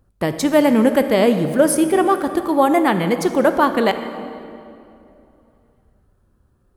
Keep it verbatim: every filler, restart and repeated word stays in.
தச்சு வேலை நுணுக்கத்தை இவ்ளோ சீக்கிரமா கத்துக்குவான்னு நான் நினைச்சு கூட பார்க்கல.